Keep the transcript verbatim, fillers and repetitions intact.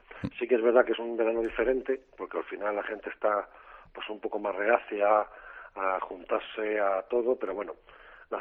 Sí que es verdad que es un verano diferente, porque al final la gente está pues un poco más reacia a juntarse a todo, pero bueno, la